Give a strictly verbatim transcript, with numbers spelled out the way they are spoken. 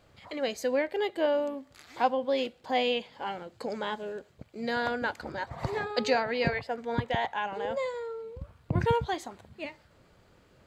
Anyway, so we're gonna go probably play, I don't know, Cool Math or, no, not Cool Math, no. Agar.io or something like that, I don't know. No. We're gonna play something. Yeah.